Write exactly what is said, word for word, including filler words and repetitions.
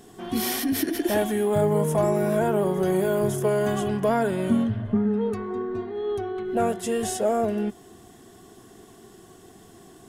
Have you ever fallen head over heels for somebody? Not just some.